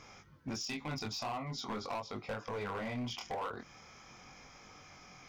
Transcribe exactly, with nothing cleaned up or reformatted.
The sequence of songs was also carefully arranged for